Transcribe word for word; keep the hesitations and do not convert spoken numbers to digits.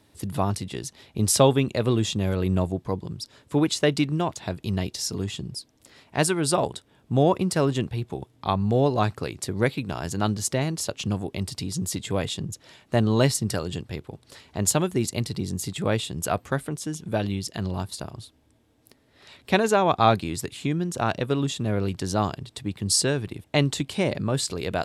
advantages in solving evolutionarily novel problems for which they did not have innate solutions. As a result, more intelligent people are more likely to recognize and understand such novel entities and situations than less intelligent people, and some of these entities and situations are preferences, values, and lifestyles. Kanazawa argues that humans are evolutionarily designed to be conservative and to care mostly about